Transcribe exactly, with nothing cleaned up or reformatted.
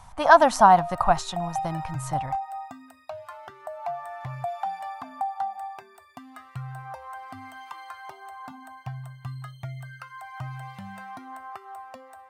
The other side of the question was then considered.